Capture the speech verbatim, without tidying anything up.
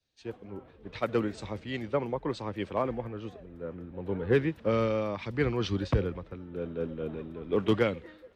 شايف انه الاتحاد الدولي للصحفيين يتضامن مع كل الصحفيين في العالم، واحنا جزء من المنظومه هذه. أه حبينا نوجه رساله مثلا لاردوغان